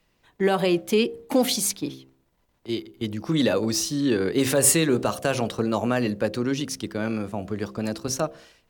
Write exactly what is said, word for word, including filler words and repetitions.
leur a été confisqué. Et, et du coup, il a aussi euh, effacé le partage entre le normal et le pathologique, ce qui est quand même, enfin, on peut lui reconnaître ça.